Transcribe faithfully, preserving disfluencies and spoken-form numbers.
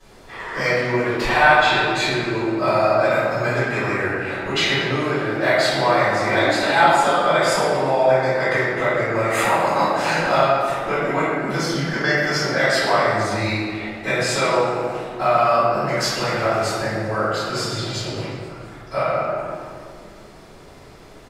and you would attach it to uh, a manipulator, which can move it in X, Y, and Z. I used to have some, but I sold them all. I think I could try to get money from them. Uh, but when this, you can make this in X, Y, and Z. And so, uh, let me explain how this thing works. This is just a uh,